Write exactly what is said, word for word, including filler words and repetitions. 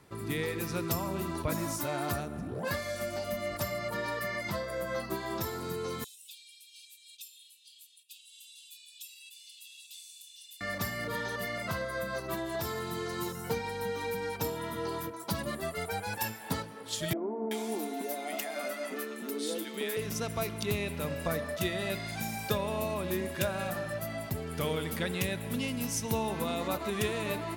День за новый палисад. Шлю я, шлю я за пакетом пакет. Только, только нет мне ни слова в ответ.